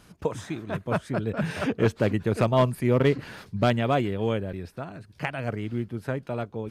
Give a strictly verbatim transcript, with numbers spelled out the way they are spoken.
Posible, posible. Ez dakit, zama ontzi horri, baina bai egoerari, ez da? Karagarri iruditu zaitalako